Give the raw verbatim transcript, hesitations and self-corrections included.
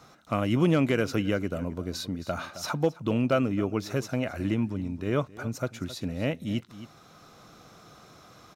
어, 이분 연결해서 이야기 나눠보겠습니다. 사법농단 의혹을 세상에 알린 분인데요. 판사 출신의 이